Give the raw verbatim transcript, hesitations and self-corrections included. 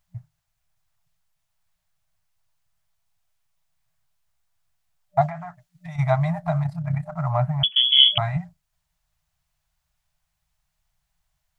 Acá ta- sí, Gamines también se utiliza, pero más en el país.